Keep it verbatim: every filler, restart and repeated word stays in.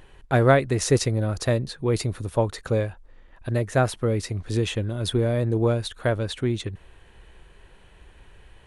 I write this sitting in our tent, waiting for the fog to clear, an exasperating position as we are in the worst crevassed region.